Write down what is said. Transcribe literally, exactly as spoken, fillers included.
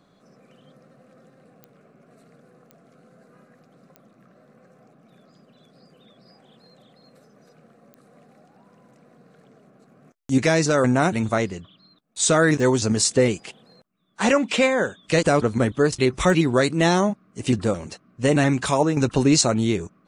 You guys are not invited. Sorry, there was a mistake. I don't care. Get out of my birthday party right now. If you don't, then I'm calling the police on you.